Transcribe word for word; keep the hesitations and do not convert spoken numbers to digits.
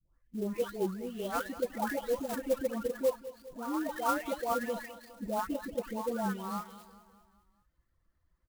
எங்க போய் யார்கிட்ட கண்டு போட்டு அடிக்கட்டு வந்திருக்கு. வாங்க காலத்தை பாருங்க. டாக்டர் கிட்ட போகலாமா?